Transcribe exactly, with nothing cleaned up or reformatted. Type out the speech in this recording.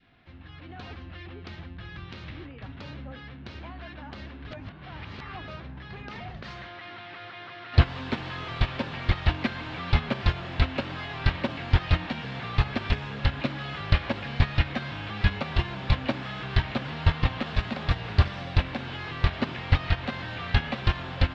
You know what you need? You need a Holy Ghost enema for power. Where is it?